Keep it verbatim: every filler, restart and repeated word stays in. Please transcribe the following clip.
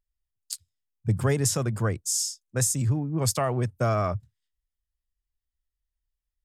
The greatest of the greats. Let's see who we're gonna start with. Uh,